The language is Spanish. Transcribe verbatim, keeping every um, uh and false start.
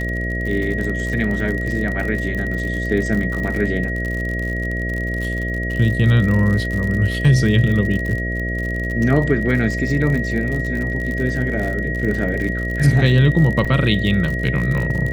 Eh, nosotros tenemos algo que se llama rellena, no sé si ustedes también coman rellena. Rellena, no, eso no me lo, eso ya no lo ubico. No, pues bueno, es que si lo menciono suena un poquito desagradable, pero sabe rico. O sea, hay algo como papa rellena, pero no.